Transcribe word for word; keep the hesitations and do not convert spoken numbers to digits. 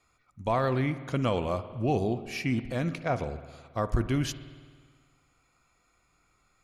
Barley, canola, wool, sheep, and cattle are produced